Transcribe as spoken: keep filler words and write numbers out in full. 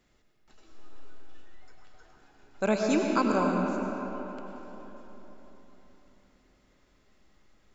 Рахим Абрамов.